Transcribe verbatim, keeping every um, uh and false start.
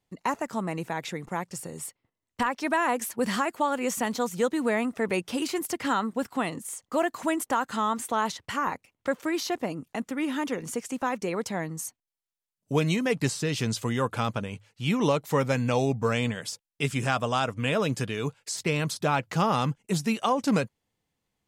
and ethical manufacturing practices. Pack your bags with high-quality essentials you'll be wearing for vacations to come with Quince. Go to quince.com slash pack for free shipping and three sixty-five day returns. When you make decisions for your company, you look for the no-brainers. If you have a lot of mailing to do, Stamps dot com is the ultimate.